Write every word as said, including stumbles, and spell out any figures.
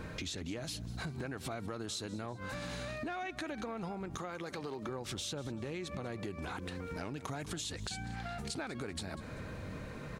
She said yes. Then her five brothers said no. Now, I could have gone home and cried like a little girl for seven days, but I did not. I only cried for six. It's not a good example.